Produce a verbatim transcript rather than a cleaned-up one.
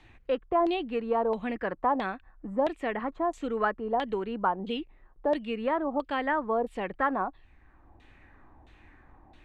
एकट्याने गिर्यारोहण करताना जर चढाच्या सुरुवातीला दोरी बांधली तर गिर्यारोहकाला वर चढताना